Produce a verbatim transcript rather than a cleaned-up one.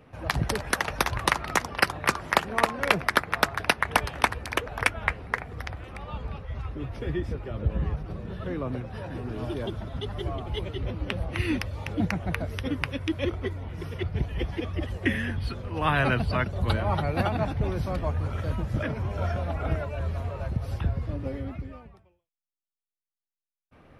Heillä on nyt. Lahelle sakkoja. Lahelle annas tuli sakot nyt.